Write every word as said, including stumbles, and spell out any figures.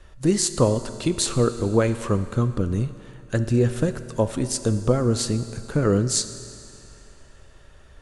This thought keeps her away from company, and the effect of its embarrassing occurrence